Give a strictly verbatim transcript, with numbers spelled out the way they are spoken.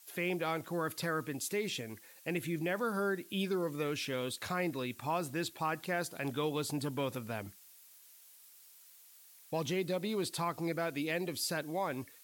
famed encore of Terrapin Station. And if you've never heard either of those shows, kindly pause this podcast and go listen to both of them. While J W is talking about the end of set one,